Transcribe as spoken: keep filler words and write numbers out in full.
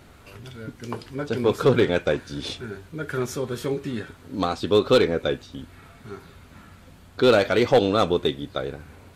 这不可能的代志。嗯，那可能是我的兄弟啊。嘛是不可能的代志。嗯，过来甲你哄，那无第二代啦。